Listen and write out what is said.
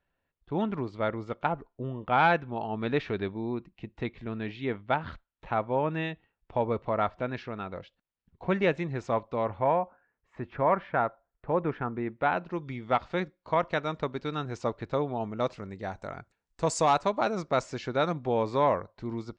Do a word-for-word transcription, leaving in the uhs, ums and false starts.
تو اون روز و روز قبل اونقدر معامله شده بود که تکنولوژی وقت توان پا به پا رفتنش رو نداشت. کلی از این حسابدارها سه چهار شب تا دوشنبه بعد رو بیوقفه کار کردن تا بتونن حساب کتاب و معاملات رو نگه دارن. تا ساعتها بعد از بسته شدن بازار تو روز